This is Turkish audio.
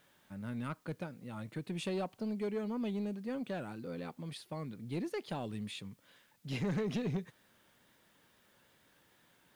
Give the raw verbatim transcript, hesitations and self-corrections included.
Yani hani hakikaten yani kötü bir şey yaptığını görüyorum ama yine de diyorum ki herhalde öyle yapmamışız falan diyorum. Geri zekalıymışım.